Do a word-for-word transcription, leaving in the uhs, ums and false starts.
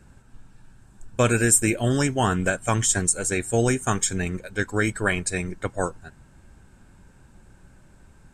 But it is the only one that functions as a fully functioning degree-granting department.